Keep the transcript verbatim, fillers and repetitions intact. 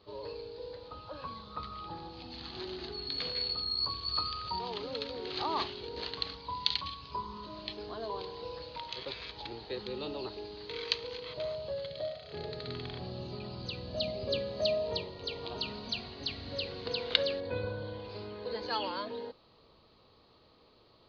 哦，完了完了。别动，你们别别乱动了。 下完。